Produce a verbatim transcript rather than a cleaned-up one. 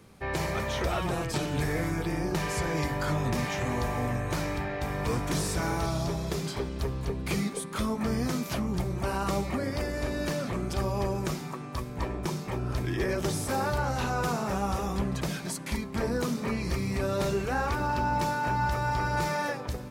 I tried not to let it take control, but the sound keeps coming through my window. Yeah, the sound is keeping me alive.